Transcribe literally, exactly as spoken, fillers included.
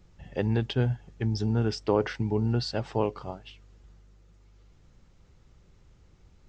Endete im Sinne des Deutschen Bundes erfolgreich.